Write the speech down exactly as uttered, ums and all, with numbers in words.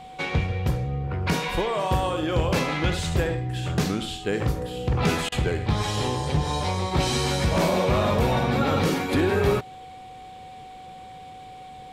for all your mistakes, mistakes, mistakes. All I wanna do